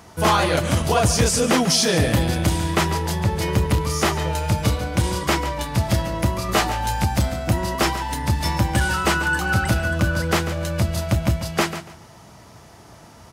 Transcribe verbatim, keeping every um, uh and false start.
Fire, what's your solution?